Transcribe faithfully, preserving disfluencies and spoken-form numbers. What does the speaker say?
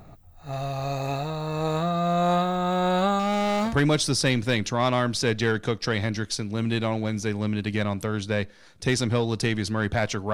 Uh, Pretty much the same thing. Teron Armstead, Jared Cook, Trey Hendrickson, limited on Wednesday, limited again on Thursday. Taysom Hill, Latavius Murray, Patrick